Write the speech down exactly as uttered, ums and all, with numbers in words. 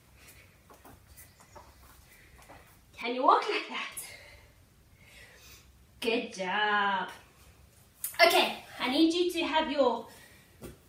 Can you walk like that? Good job. Okay, I need you to have your